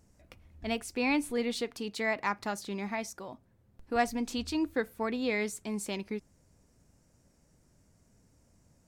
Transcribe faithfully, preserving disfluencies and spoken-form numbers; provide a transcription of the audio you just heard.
an experienced leadership teacher at Aptos Junior High School, who has been teaching for forty years in Santa Cruz.